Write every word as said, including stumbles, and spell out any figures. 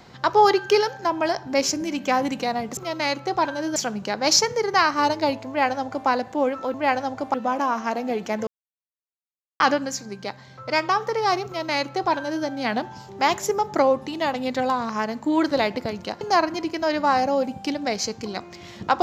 അപ്പോൾ ഒരിക്കലും നമ്മൾ വിശന്നിരിക്കാതിരിക്കാനായിട്ട് ഞാൻ നേരത്തെ പറഞ്ഞത് ശ്രമിക്കുക. വിശന്നിരുന്ന ആഹാരം കഴിക്കുമ്പോഴാണ് നമുക്ക് പലപ്പോഴും ഒരുപാടാണ് നമുക്ക് ഒരുപാട് ആഹാരം കഴിക്കാൻ തോന്നുന്നത്. അതൊന്ന് ശ്രദ്ധിക്കുക. രണ്ടാമത്തെ ഒരു കാര്യം ഞാൻ നേരത്തെ പറഞ്ഞത് തന്നെയാണ്, മാക്സിമം പ്രോട്ടീൻ അടങ്ങിയിട്ടുള്ള ആഹാരം കൂടുതലായിട്ട് കഴിക്കുക. നിറഞ്ഞിരിക്കുന്ന ഒരു വയറ് ഒരിക്കലും വിശക്കില്ല. അപ്പോൾ